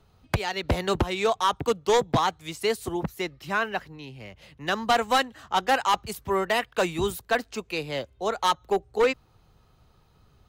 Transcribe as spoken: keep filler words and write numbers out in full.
प्यारे बहनों भाइयों, आपको दो बात विशेष रूप से ध्यान रखनी है। नंबर वन, अगर आप इस प्रोडक्ट का यूज कर चुके हैं और आपको कोई